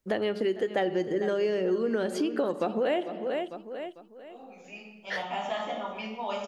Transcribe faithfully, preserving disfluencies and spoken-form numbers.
También frente tal vez del novio de uno, así como para jugar. Supongo que sí. En la casa hacen lo mismo, es